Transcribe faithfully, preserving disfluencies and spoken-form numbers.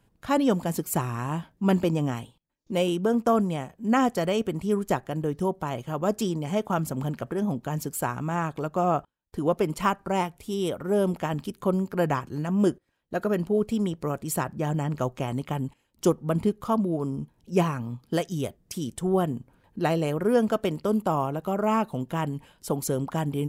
ค่านิยมการศึกษามันเป็นยังไงในเบื้องต้นเนี่ยน่าจะได้เป็นที่รู้จักกันโดยทั่วไปค่ะว่าจีนเนี่ยให้ความสำคัญกับเรื่องของการศึกษามากแล้วก็ถือว่าเป็นชาติแรกที่เริ่มการคิดค้นกระดาษและน้ำหมึกแล้วก็เป็นผู้ที่มีประวัติศาสตร์ยาวนานเก่าแก่ในการจดบันทึกข้อมูลอย่างละเอียดถี่ถ้วนหลายๆเรื่องก็เป็นต้นต่อแล้วก็รากของการส่งเสริมการเรียน